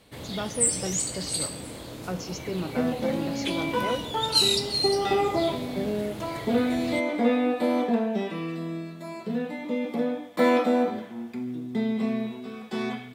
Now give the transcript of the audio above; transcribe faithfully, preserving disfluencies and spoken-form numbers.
Base de licitació. El sistema de determinació del preu.